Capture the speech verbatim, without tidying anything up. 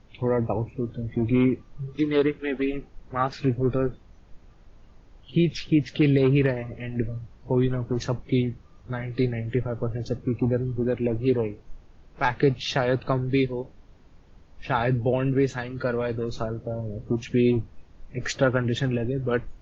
थोड़ा डाउटफुल था, क्योंकि इंजीनियरिंग में भी मास रिक्रूटर खींच खींच के ले ही रहे हैं एंड में, कोई ना कोई सबकी नाइंटी नाइंटी फाइव परसेंट सबकी किधर उधर लग ही रही। पैकेज शायद कम भी हो, शायद बॉन्ड भी साइन करवाए दो साल का, कुछ भी एक्स्ट्रा कंडीशन लगे, बट